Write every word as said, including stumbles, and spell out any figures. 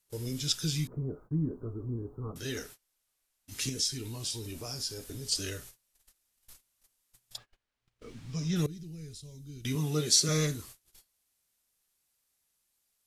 I mean, just because you can't see it doesn't mean it's not there. You can't see the muscle in your bicep, and it's there. But, you know, either way, it's all good. You want to let it sag?